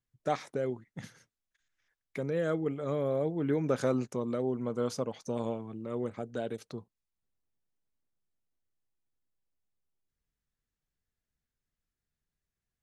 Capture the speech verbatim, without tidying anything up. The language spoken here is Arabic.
تحت أوي. كان ايه أول اه أول يوم دخلت، ولا أول مدرسة رحتها، ولا أول حد عرفته؟